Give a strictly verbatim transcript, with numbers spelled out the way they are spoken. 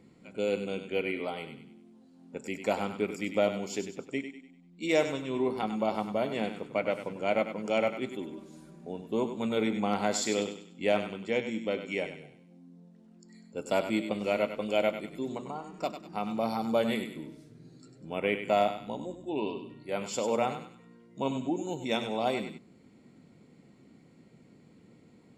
ke negeri lain. Ketika hampir tiba musim petik, ia menyuruh hamba-hambanya kepada penggarap-penggarap itu untuk menerima hasil yang menjadi bagiannya. Tetapi penggarap-penggarap itu menangkap hamba-hambanya itu. Mereka memukul yang seorang, membunuh yang lain.